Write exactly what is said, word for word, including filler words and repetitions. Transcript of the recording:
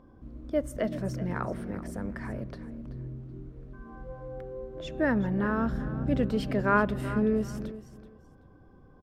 Jetzt etwas mehr Aufmerksamkeit. Spür einmal nach, wie du dich gerade fühlst.